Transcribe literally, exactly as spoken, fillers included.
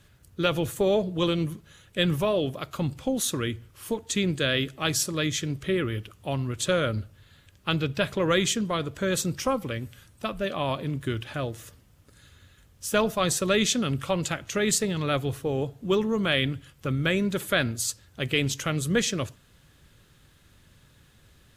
Level four will in involve a compulsory fourteen day isolation period on return and a declaration by the person travelling that they are in good health. Self-isolation and contact tracing in Level four will remain the main defence against transmission of